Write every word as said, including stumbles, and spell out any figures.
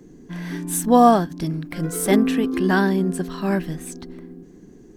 swathed in concentric lines of harvest,